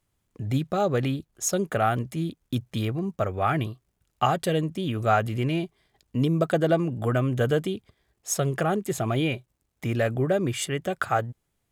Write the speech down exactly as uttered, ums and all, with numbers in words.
दीपावली संक्रान्ति इत्येवं पर्वाणि आचरन्ति युगादिदिने निम्बकदलं गुडं ददति संक्रान्तिसमये तिलगुडमिश्रितखाद्